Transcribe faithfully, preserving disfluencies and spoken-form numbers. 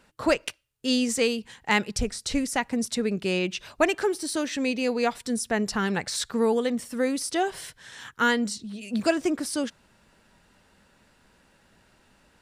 quick, easy. Um, it takes two seconds to engage. When it comes to social media, we often spend time like scrolling through stuff, and you, you've got to think of social